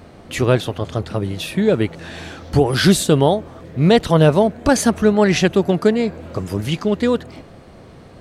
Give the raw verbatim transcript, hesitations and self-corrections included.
Turel sont en train de travailler dessus avec, pour justement mettre en avant pas simplement les châteaux qu'on connaît, comme Vaux-le-Vicomte et autres,